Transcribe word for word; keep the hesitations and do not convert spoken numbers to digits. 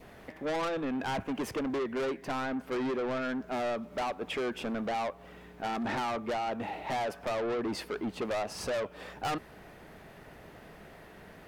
One, and I think it's going to be a great time for you to learn uh, about the church and about um, how God has priorities for each of us. So. Um,